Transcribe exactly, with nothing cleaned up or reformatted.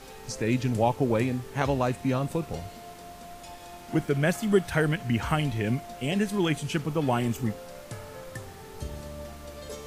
the stage and walk away and have a life beyond football. With the Messi retirement behind him and his relationship with the Lions re